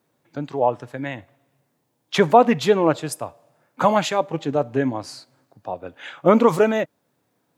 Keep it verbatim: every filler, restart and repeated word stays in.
pentru o altă femeie. Ceva de genul acesta. Cam așa a procedat Demas cu Pavel. Într-o vreme